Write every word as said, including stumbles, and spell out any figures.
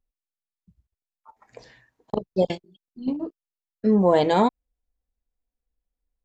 Ok. Bueno,